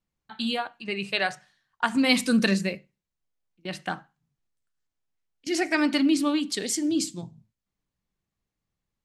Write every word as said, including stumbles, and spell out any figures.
I A y le dijeras, hazme esto en tres D. Y ya está. Es exactamente el mismo bicho, es el mismo.